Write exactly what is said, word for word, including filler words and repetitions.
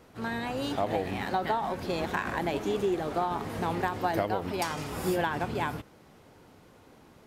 ไหมอะไรเงี้ยเราก็โอเคค่ะอันไหนที่ดีเราก็น้อมรับไว้แล้วก็พยายามมีเวลาก็พยายาม